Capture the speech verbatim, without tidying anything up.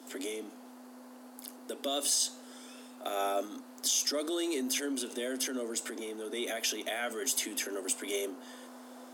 per game. The Buffs, um, struggling in terms of their turnovers per game, though they actually average two turnovers per game.